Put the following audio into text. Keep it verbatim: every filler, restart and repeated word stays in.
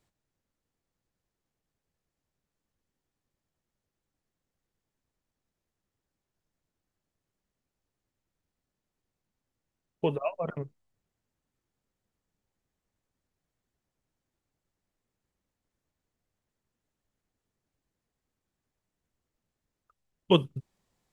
Pô, da hora, mano. Pô,